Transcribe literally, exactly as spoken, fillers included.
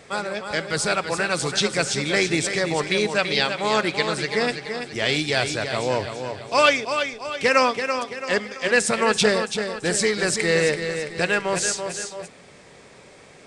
empezar a poner a sus chicas y ladies, qué bonita, mi amor, y que no sé qué, y ahí ya se acabó. Hoy quiero en, en esta noche decirles que tenemos